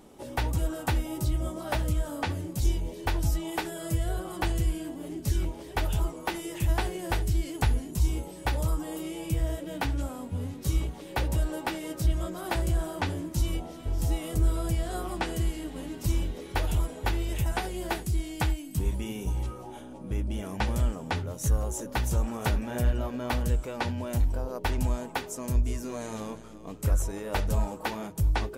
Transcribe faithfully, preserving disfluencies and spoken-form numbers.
C'est tout ça moi, mais la main les cœurs en moins, car puis moi tout sans besoin, en cassé à dans le coin.